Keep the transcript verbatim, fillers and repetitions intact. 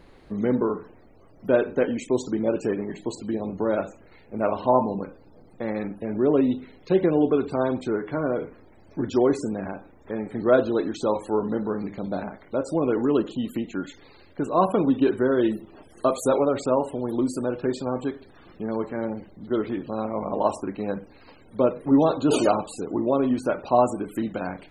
remember that, that you're supposed to be meditating, you're supposed to be on the breath, and that aha moment. And, and really taking a little bit of time to kind of rejoice in that and congratulate yourself for remembering to come back. That's one of the really key features. Because often we get very upset with ourselves when we lose the meditation object. You know, we kind of go to teeth, oh, I lost it again. But we want just the opposite. We want to use that positive feedback